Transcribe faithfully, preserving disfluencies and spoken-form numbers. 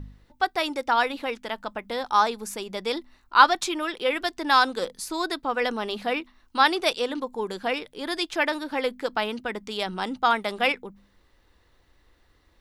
முப்பத்தைந்து தாழிகள் திறக்கப்பட்டு ஆய்வு செய்ததில் அவற்றினுள் எழுபத்து நான்கு சூது பவளமணிகள், மனித எலும்புக்கூடுகள், இறுதிச் சடங்குகளுக்கு பயன்படுத்திய மண்பாண்டங்கள்